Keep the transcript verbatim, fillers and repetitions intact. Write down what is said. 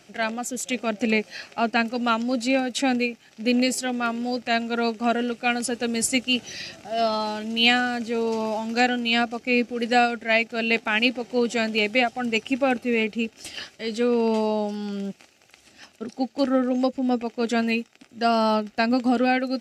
drama सृष्टि करते आउ मामू जी अच्छा दिनेश मामू घर लोकाण सहित मिसिकी निया जो अंगार निया पकई पोड़ीदा ट्राए कले पानी पकाउछन एबे आपण देखि पारथिबे एठी जो कुकुर रूम फुम पकाउछन घर आड़